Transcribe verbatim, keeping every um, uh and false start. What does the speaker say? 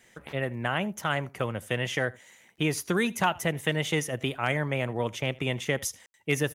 and a nine-time Kona finisher. He has three top ten finishes at the Ironman World Championships, is a